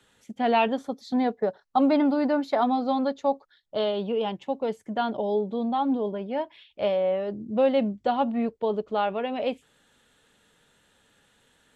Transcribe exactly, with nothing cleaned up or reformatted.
sitelerde satışını yapıyor. Ama benim duyduğum şey Amazon'da çok e, yani çok eskiden olduğundan dolayı e, böyle daha büyük balıklar var ama